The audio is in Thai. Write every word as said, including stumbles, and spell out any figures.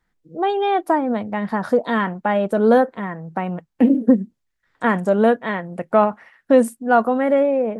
ไม่แน่ใจเหมือนกันค่ะคืออ่านไปจนเลิกอ่านไปเหมือนอ่านจนเลิกอ่านแต่ก็คือเราก็ไม่ได้